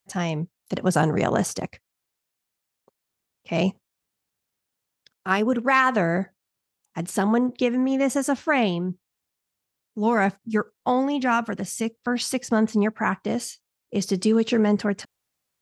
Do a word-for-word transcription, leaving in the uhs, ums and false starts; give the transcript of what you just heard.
time that it was unrealistic. Okay. I would rather, had someone given me this as a frame, Laura, your only job for the six, first six months in your practice is to do what your mentor t-